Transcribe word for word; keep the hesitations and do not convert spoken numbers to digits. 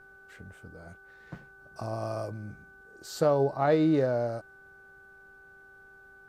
for that. Um, so I, uh,